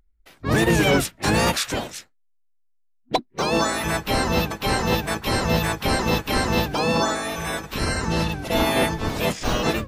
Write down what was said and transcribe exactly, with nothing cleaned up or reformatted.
Videos and extras. Oh, I'm coming, coming, I'm coming, I'm coming, coming. Oh, I'm coming there. It's already